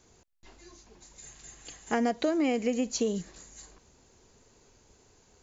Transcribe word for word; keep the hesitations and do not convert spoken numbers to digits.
анатомия для детей